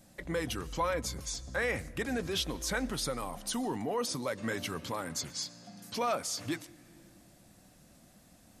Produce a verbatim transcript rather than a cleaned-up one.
major appliances and get an additional ten percent off two or more select major appliances. Plus, get